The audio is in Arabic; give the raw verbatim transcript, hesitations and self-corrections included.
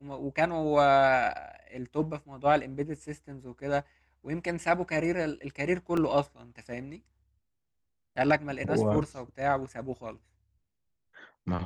وم- وكانوا آه، التوب في موضوع الامبيدد سيستمز وكده، ويمكن سابوا كارير ال- الكارير كله اصلا، انت فاهمني؟ قال لك ما لقيناش هو فرصة وبتاع وسابوه خالص. ما